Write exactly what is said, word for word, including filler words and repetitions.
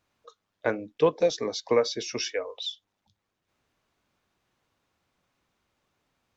en totes les classes socials.